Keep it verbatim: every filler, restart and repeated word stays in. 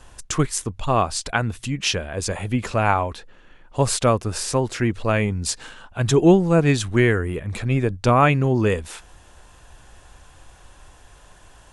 twixt the past and the future as a heavy cloud, hostile to sultry plains, and to all that is weary and can neither die nor live.